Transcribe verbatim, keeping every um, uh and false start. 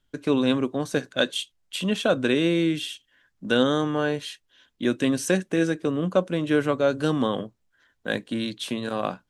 que eu lembro com certeza. Tinha xadrez, damas, e eu tenho certeza que eu nunca aprendi a jogar gamão, né? Que tinha lá.